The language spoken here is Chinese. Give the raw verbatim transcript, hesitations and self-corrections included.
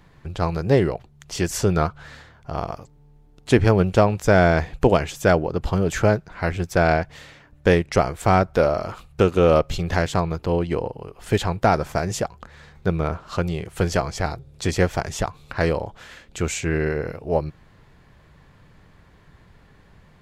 文章的内容。其次呢，啊、呃，这篇文章在不管是在我的朋友圈，还是在被转发的各个平台上呢，都有非常大的反响。那么和你分享一下这些反响，还有就是我们